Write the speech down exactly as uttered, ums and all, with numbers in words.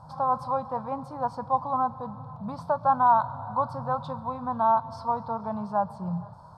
стават своите венци да се поклонат пред бистата на Гоце Делчев во име на своите организации.